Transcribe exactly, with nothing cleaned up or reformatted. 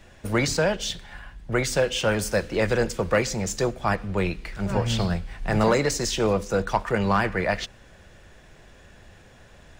Research, research shows that the evidence for bracing is still quite weak, unfortunately. Mm-hmm. And the latest issue of the Cochrane Library actually